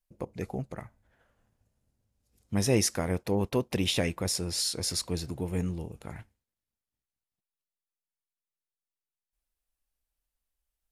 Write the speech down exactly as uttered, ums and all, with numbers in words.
pra poder comprar. Mas é isso, cara. Eu tô, tô triste aí com essas, essas coisas do governo Lula, cara.